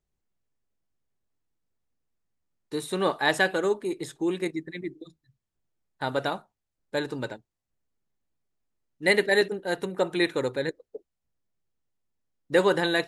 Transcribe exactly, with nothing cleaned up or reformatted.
तो सुनो, ऐसा करो कि स्कूल के जितने भी दोस्त। हाँ बताओ, पहले तुम बताओ। नहीं नहीं, पहले तुम तुम कंप्लीट करो पहले। देखो धनलक्ष्मी